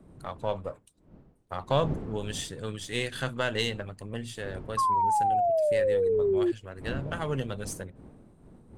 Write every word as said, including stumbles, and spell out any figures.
عقاب بقى. عقاب، ومش ومش ايه، خاف بقى لايه لما اكملش كويس في المدرسه اللي انا كنت فيها دي واجيب مجموع وحش بعد كده، راح اقول المدرسه تانية.